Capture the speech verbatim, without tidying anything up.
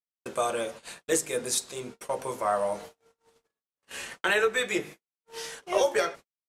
about it. Let's get this thing proper viral. And hello baby, I hope you're